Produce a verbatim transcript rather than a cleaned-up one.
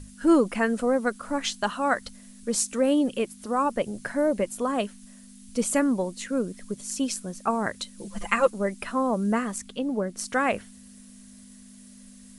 Who can forever crush the heart, restrain its throbbing, curb its life, dissemble truth with ceaseless art, with outward calm mask inward strife?